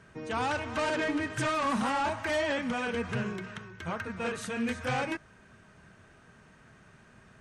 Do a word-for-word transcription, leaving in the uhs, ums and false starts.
चार बरन चौहा के मर्दन हट दर्शन कर